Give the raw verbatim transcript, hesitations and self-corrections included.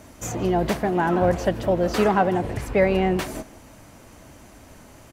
You know, different landlords had told us, you don't have enough experience.